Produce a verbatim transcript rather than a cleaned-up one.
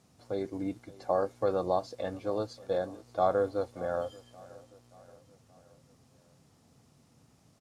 played lead guitar for the Los Angeles band Daughters of Mara.